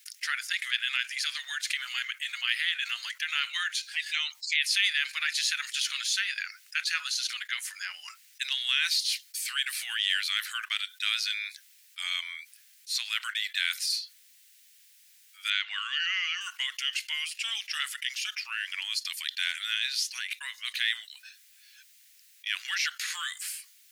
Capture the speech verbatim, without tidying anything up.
try to think of it, and I, these other words came in my into my head, and I'm like, they're not words. I don't can't say them, but I just said I'm just going to say them. That's how this is going to go from now on. In the last three to four years, I've heard about a dozen um, celebrity deaths that were, oh, yeah, they were about to expose child trafficking, sex ring, and all this stuff like that. And I was like, oh, okay, well, you know, where's your proof?